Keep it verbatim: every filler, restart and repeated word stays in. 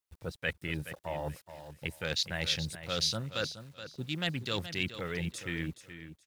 perspective of a First Nations person, but could you maybe delve deeper into